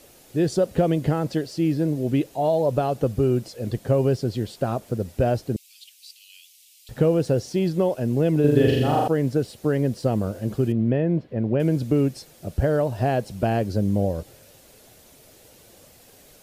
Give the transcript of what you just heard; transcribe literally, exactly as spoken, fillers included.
This upcoming concert season will be all about the boots, and Tecovas is your stop for the best in Tecovas has seasonal and limited edition offerings this spring and summer, including men's and women's boots, apparel, hats, bags, and more.